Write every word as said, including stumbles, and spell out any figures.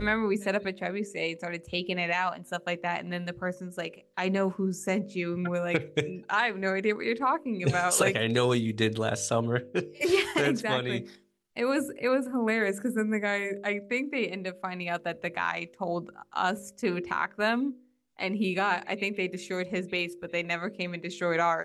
remember we set up a trebuchet and started taking it out and stuff like that. And then the person's like, I know who sent you. And we're like, I have no idea what you're talking about. It's like, like I know what you did last summer. Yeah, That's exactly. funny. It was it was hilarious because then the guy, I think they end up finding out that the guy told us to attack them. And he got, I think they destroyed his base, but they never came and destroyed ours.